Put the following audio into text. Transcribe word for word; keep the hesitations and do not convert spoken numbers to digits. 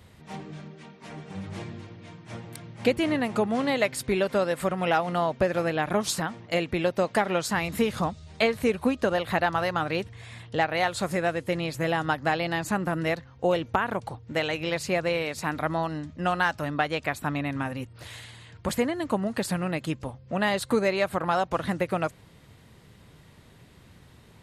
¿Qué tienen en común el expiloto de Fórmula uno Pedro de la Rosa, el piloto Carlos Sainz hijo, el circuito del Jarama de Madrid, la Real Sociedad de Tenis de la Magdalena en Santander o el párroco de la iglesia de San Ramón Nonato en Vallecas, también en Madrid? Pues tienen en común que son un equipo, una escudería formada por gente conocida